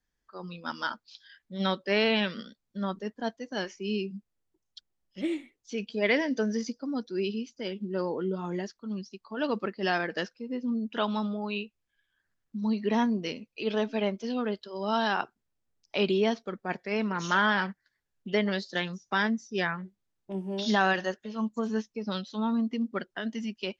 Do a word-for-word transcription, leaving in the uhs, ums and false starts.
con mi mamá. No te, no te trates así. Si quieres, entonces sí, como tú dijiste, lo, lo hablas con un psicólogo, porque la verdad es que ese es un trauma muy, muy grande y referente sobre todo a heridas por parte de mamá, de nuestra infancia. Ujú. La verdad es que son cosas que son sumamente importantes y que